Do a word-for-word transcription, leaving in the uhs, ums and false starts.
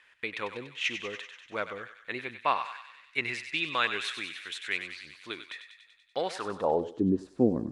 Beethoven, Schubert, Weber, and even Bach in his B minor suite for strings and flute also indulged in this form.